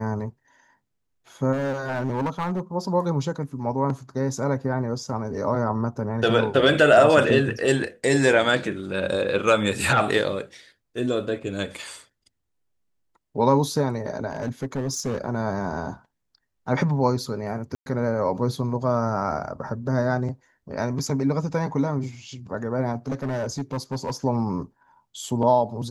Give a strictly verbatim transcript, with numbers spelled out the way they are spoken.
يعني. فيعني والله كان عندي، بس بواجه مشاكل في الموضوع. انا كنت جاي اسالك يعني بس عن الاي اي عامه يعني كده، طب طب انت والدراسه الاول ايه فيه ال- كده. ايه ال- إيه اللي رماك ال- الرميه دي على الاي اي؟ ايه اللي وداك هناك؟ والله بص يعني انا الفكره، بس انا انا بحب بايثون يعني. قلت لك انا بايثون لغه بحبها يعني. يعني مثلا اللغات التانية كلها مش مش عجباني يعني. قلت لك انا سي بلس بلس اصلا صداع